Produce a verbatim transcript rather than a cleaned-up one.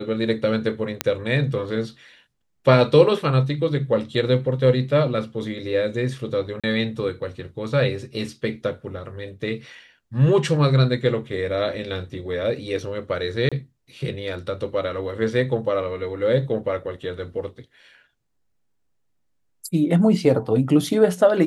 ver directamente por internet. Entonces, para todos los fanáticos de cualquier deporte ahorita, las posibilidades de disfrutar de un evento, de cualquier cosa, es espectacularmente mucho más grande que lo que era en la antigüedad y eso me parece genial, tanto para la U F C como para la W W E como para cualquier deporte. Sí, es muy cierto. Inclusive estaba